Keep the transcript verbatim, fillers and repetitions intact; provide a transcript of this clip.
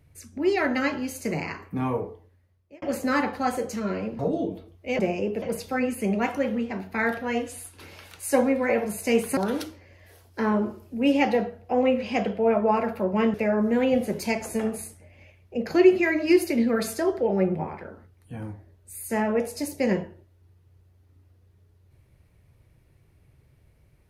We are not used to that. No. It was not a pleasant time. Cold. Day, but it was freezing. Luckily, we have a fireplace, so we were able to stay warm. Um, we had to only had to boil water for one. There are millions of Texans, including here in Houston, who are still boiling water. Yeah. So it's just been a